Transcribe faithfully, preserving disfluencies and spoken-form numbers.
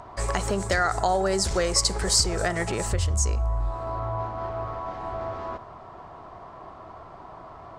I think there are always ways to pursue energy efficiency.